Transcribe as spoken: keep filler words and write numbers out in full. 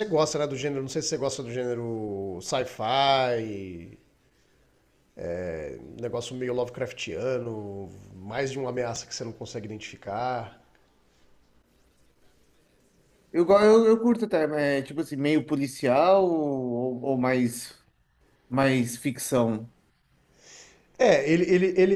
gosta, né, do gênero, não sei se você gosta do gênero sci-fi, é, negócio meio Lovecraftiano, mais de uma ameaça que você não consegue identificar. Eu, go- eu, eu curto até, é, tipo assim, meio policial ou, ou mais, mais ficção? É, ele, ele, ele